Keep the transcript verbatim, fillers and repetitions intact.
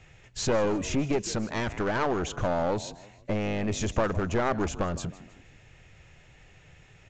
So she gets some after-hours calls, and it's just part of her job responsibility.